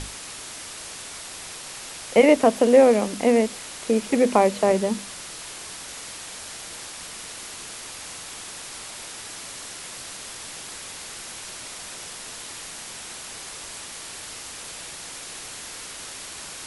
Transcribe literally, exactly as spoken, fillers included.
Evet, hatırlıyorum. Evet, keyifli bir parçaydı.